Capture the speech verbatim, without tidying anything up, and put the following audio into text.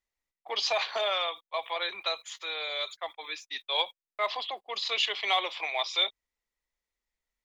Cursa, aparent ați, ați cam povestit-o. A fost o cursă și o finală frumoasă.